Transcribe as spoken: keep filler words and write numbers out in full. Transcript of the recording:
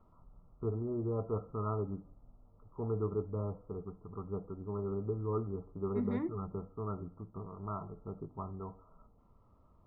per mia idea personale di come dovrebbe essere questo progetto, di come dovrebbe svolgersi, dovrebbe mm-hmm. essere una persona del tutto normale, cioè che quando